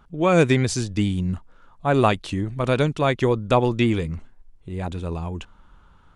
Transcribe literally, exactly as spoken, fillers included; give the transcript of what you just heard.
"Worthy Missus Dean, I like you, but I don't like your double-dealing," he added aloud.